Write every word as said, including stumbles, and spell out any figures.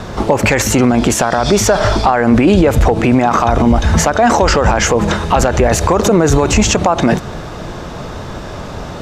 Ովքեր սիրում են կիսառաբիսը, R and B եւ փոփի միախառնումը, սակայն խոշոր հաշվով, Ազատի այս գործը մեզ ոչինչ չպատմեց։